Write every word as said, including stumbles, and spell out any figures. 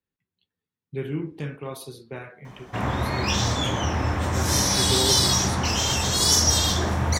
The route then crosses back into Townsville Township, passing through the old interstate.